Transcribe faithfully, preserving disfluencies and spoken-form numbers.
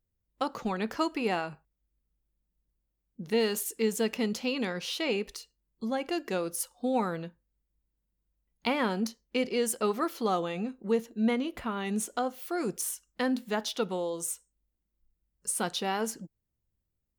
A cornucopia. This is a container shaped like a goat's horn. And it is overflowing with many kinds of fruits and vegetables, such as